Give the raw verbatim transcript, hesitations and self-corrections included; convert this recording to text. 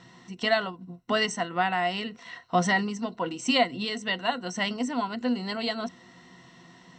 Ni siquiera lo puede salvar a él, o sea, el mismo policía, y es verdad, o sea, en ese momento el dinero ya no